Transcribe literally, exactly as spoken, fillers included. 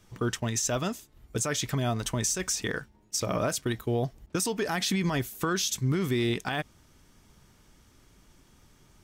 October twenty-seventh, but it's actually coming out on the twenty-sixth here. So that's pretty cool. This will be actually be my first movie I